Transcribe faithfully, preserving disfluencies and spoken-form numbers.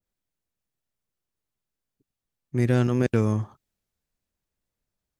Mira, no me lo,